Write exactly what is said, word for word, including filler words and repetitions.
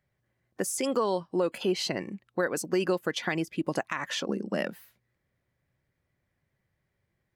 the single location where it was legal for Chinese people to actually live.